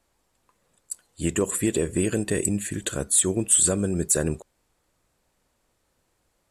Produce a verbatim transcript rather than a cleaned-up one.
Jedoch wird er während der Infiltration zusammen mit seinem